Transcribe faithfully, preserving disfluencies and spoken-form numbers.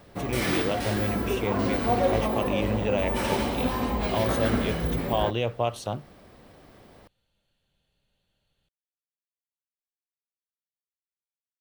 Kilo diyor zaten benim iş yerim yakın kaç para yirmi lira yapacak diye. Ama sen yakıtı pahalı yaparsan